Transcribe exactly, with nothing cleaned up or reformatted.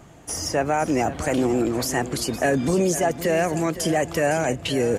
Ça va, mais après, non, non, non c'est impossible. Euh, brumisateur, ventilateur, et puis euh,